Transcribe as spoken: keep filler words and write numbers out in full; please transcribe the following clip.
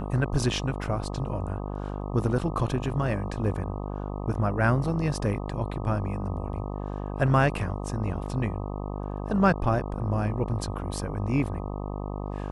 in a position of trust and honour, with a little cottage of my own to live in, with my rounds on the estate to occupy me in the morning, and my accounts in the afternoon, and my pipe and my Robinson Crusoe in the evening.